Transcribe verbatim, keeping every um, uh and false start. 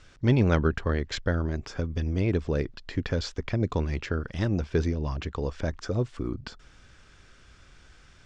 Many laboratory experiments have been made of late to test the chemical nature and the physiological effects of foods.